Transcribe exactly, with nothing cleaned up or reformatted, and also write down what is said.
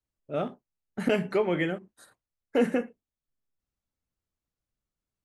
¿Ah? ¿Cómo que no?